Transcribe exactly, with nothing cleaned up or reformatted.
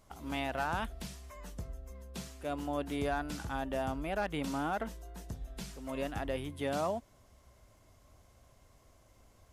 merah, kemudian ada merah dimmer, kemudian ada hijau,